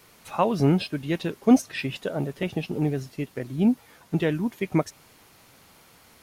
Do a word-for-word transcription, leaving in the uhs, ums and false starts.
Pfausen studierte Kunstgeschichte an der Technischen Universität Berlin und der Ludwig-Maximilians-Universität